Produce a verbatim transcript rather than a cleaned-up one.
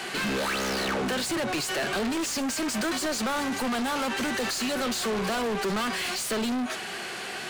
Tercera pista. El mil cinc-cents dotze es va encomanar la protecció del soldà otomà Selim